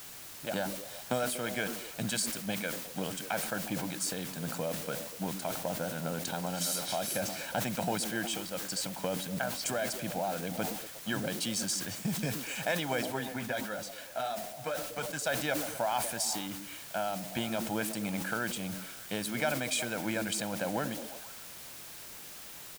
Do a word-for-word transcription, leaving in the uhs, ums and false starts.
Yeah. yeah. No, that's really good. And just to make a little, I've heard people get saved in the club, but we'll talk about that another time on another podcast. I think the Holy Spirit shows up to some clubs and drags people out of there, but you're right, Jesus. Anyways, we we digress. Um, but but this idea of prophecy um, being uplifting and encouraging is we got to make sure that we understand what that word means.